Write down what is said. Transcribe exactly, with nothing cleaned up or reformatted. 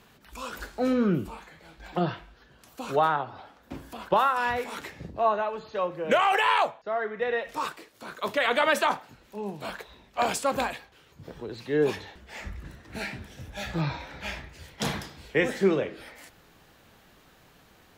Fuck. Mm. Fuck, I got that. Uh, Fuck. Wow. Fuck. Bye. Fuck. Oh, that was so good. No, no! Sorry, we did it. Fuck. Fuck. Okay, I got my stuff. Oh. Fuck. Oh, stop that. That was good. It's too late.